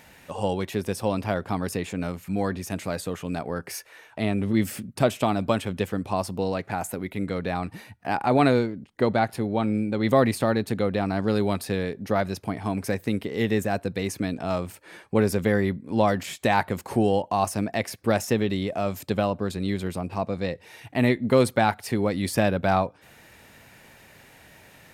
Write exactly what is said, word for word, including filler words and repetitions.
whole, which is this whole entire conversation of more decentralized social networks. And we've touched on a bunch of different possible like paths that we can go down. I want to go back to one that we've already started to go down. I really want to drive this point home because I think it is at the basement of what is a very large stack of cool, awesome expressivity of developers and users on top of it. And it goes back to what you said about